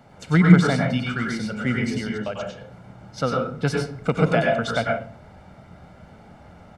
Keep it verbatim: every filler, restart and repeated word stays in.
three percent decrease in the previous year's budget. So just to put that in perspective.